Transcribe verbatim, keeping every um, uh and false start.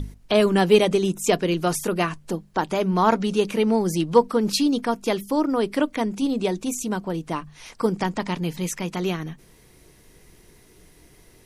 È una vera delizia per il vostro gatto. Patè morbidi e cremosi, bocconcini cotti al forno e croccantini di altissima qualità, con tanta carne fresca italiana.